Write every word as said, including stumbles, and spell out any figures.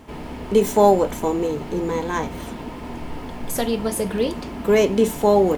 leap forward for me in my life. Sorry, it was a great? Great leap forward.